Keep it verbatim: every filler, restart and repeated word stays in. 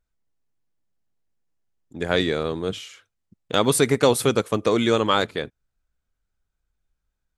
دي حقيقة، ماشي. يعني بص، كيكه وصفتك، فانت قول لي وانا معاك يعني.